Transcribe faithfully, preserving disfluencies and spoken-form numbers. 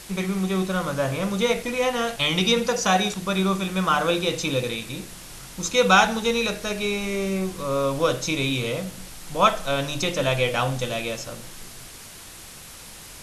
फिर भी मुझे उतना मज़ा नहीं है। मुझे एक्चुअली है ना एंड गेम तक सारी सुपर हीरो फिल्में मार्वल की अच्छी लग रही थी, उसके बाद मुझे नहीं लगता कि वो अच्छी रही है, बहुत नीचे चला गया, डाउन चला गया सब।